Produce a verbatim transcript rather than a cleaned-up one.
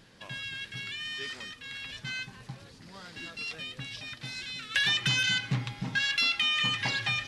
Oh, big one. More on top of that.